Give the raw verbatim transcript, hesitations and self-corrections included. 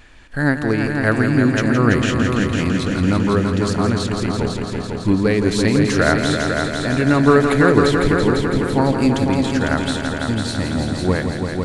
Apparently, every new generation contains a number of dishonest people who lay the same traps, and a number of careless people who fall into these traps in the same way.